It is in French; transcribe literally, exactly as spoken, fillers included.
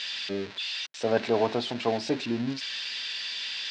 Ça va être les rotations. Tu vois, on sait que les Knicks